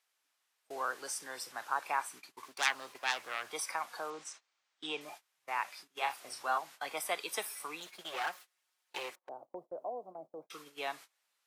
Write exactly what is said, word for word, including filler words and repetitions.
For listeners of my podcast and people who download the guide, there are discount codes in that P D F as well. Like I said, it's a free P D F. It's uh, posted all over my social media.